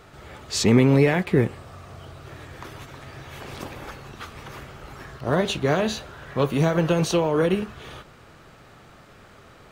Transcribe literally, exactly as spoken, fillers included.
Seemingly accurate. Alright, you guys. Well, if you haven't done so already,